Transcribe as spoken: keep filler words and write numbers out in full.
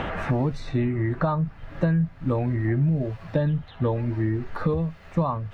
佛其鱼纲，灯笼鱼目，灯笼鱼科状